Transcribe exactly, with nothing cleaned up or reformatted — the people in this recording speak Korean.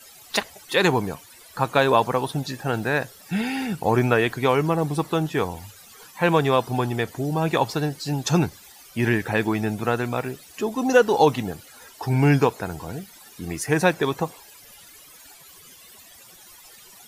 쫙 째려보며 가까이 와보라고 손짓하는데 어린 나이에 그게 얼마나 무섭던지요. 할머니와 부모님의 보호막이 없어진 저는 이를 갈고 있는 누나들 말을 조금이라도 어기면 국물도 없다는 걸 이미 세 살 때부터